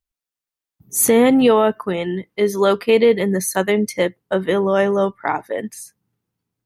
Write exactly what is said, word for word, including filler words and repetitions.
San Joaquin is located in the southern tip of Iloilo Province.